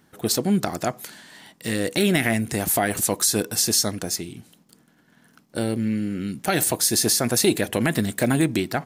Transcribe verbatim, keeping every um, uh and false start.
questa puntata eh, è inerente a Firefox sessantasei. Um, Firefox sessantasei, che attualmente è nel canale beta,